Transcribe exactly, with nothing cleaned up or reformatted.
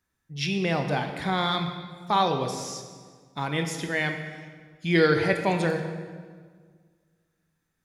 gmail dot com. Follow us on Instagram. Your headphones are